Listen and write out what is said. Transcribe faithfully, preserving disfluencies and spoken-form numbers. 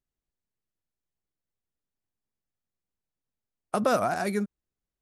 Ah, beh,